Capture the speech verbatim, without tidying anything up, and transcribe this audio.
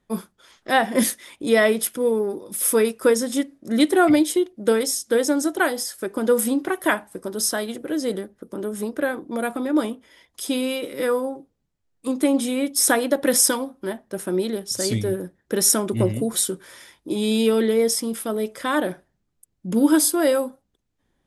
É, e aí, tipo, foi coisa de literalmente dois, dois anos atrás. Foi quando eu vim pra cá, foi quando eu saí de Brasília, foi quando eu vim pra morar com a minha mãe, que eu entendi, saí da pressão, né, da família, saí Sim. da pressão do Uhum. concurso, e olhei assim e falei, cara, burra sou eu.